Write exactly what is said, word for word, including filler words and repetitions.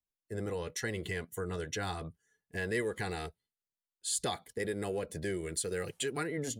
in the middle of training camp for another job, and they were kind of stuck. They didn't know what to do. And so they're like, why don't you just